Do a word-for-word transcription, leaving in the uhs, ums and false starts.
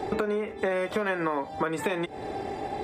本当に、えー、去年の、まあ、にせんにじゅう